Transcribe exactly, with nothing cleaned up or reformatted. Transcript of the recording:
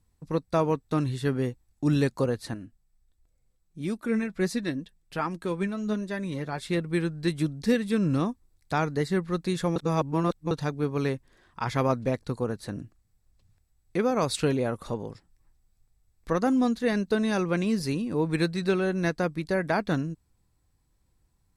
প্রত্যাবর্তন হিসেবে উল্লেখ করেছেন। ইউক্রেনের প্রেসিডেন্ট ট্রাম্পকে অভিনন্দন জানিয়ে রাশিয়ার বিরুদ্ধে যুদ্ধের জন্য তার দেশের প্রতি সমভাবাপন্ন থাকবে বলে আশাবাদ ব্যক্ত করেছেন। এবার অস্ট্রেলিয়ার খবর। প্রধানমন্ত্রী অ্যান্টনি আলবানিজি ও বিরোধী দলের নেতা পিটার ডাটন